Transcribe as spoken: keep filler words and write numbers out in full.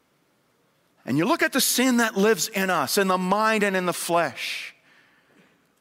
And you look at the sin that lives in us, in the mind and in the flesh.